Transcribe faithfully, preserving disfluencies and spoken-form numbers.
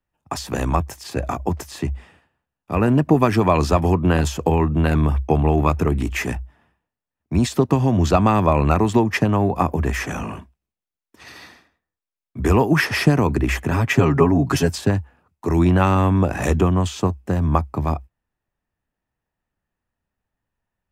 a své matce a otci, ale nepovažoval za vhodné s Oldnem pomlouvat rodiče. Místo toho mu zamával na rozloučenou a odešel. Bylo už šero, když kráčel dolů k řece k ruinám Hedonosote Makva.